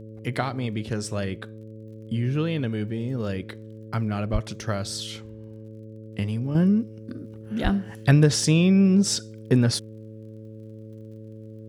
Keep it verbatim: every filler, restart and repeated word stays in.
it got me because like usually in a movie, like I'm not about to trust anyone. Yeah. And the scenes in this